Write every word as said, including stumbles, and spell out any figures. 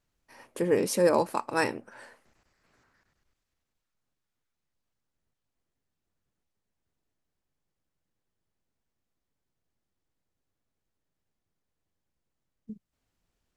就是逍遥法外嘛。